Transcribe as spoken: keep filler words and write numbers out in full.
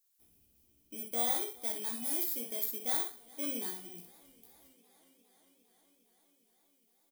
Turn करना है, सीधा सीधा उड़ना है।